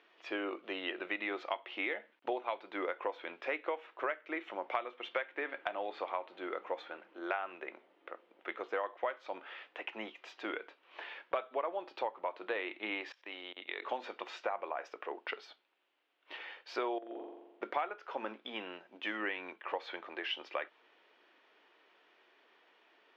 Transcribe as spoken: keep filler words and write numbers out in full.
to the, the videos up here, both how to do a crosswind takeoff correctly from a pilot's perspective and also how to do a crosswind landing, because there are quite some techniques to it. But what I want to talk about today is the concept of stabilized approaches. So the pilots coming in during crosswind conditions like